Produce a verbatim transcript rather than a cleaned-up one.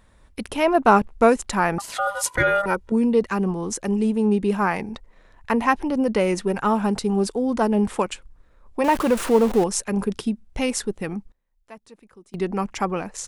It came about both times, spraying up wounded animals and leaving me behind, and happened in the days when our hunting was all done on foot. When I could afford a horse and could keep pace with him, that difficulty did not trouble us.